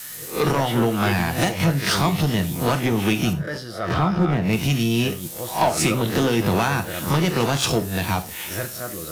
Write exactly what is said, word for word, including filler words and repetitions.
รองลงมาและมัน complement what you're reading complement ในที่นี้ออกเสียงเหมือนกันเลยแต่ว่าไม่ได้แปลว่าชมนะครับ